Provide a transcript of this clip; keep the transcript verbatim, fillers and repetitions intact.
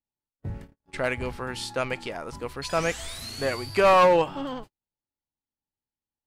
Try to go for her stomach. Yeah, let's go for her stomach. There we go.